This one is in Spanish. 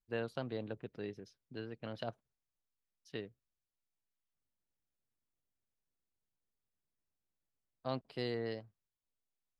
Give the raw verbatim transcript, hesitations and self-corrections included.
Dedos también, lo que tú dices. Desde que no sea. Sí. Aunque.